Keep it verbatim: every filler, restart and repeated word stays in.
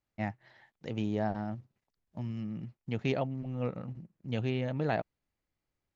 nha. Tại vì à, ừm, nhiều khi ông nhiều khi mấy lời